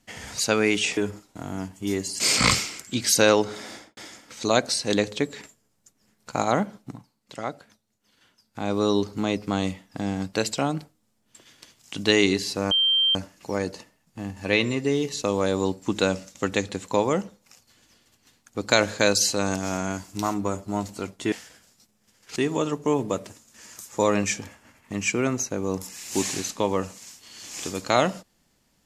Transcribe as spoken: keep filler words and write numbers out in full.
Savage uh, есть икс эл Flux electric car, truck. I will make my uh, test run. Today is uh, quite a rainy day, so I will put a protective cover. The car has uh, Mamba Monster two waterproof, but for ins insurance I will put this cover to the car.